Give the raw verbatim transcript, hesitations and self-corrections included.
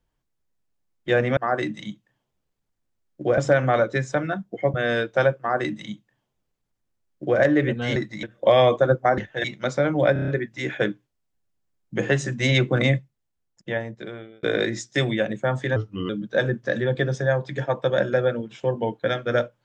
يعني معلقه دقيق، ومثلا معلقتين سمنه، وحط ثلاث معالق دقيق، وقلب الدقيق تمام. دقيق اه ثلاث معالق دقيق مثلا، وقلب الدقيق حلو، بحيث الدقيق يكون ايه، يعني آه، يستوي، يعني فاهم، في ناس مظبوط. بتقلب تقليبه كده سريعه وتيجي حاطه بقى اللبن والشوربه والكلام ده، لا،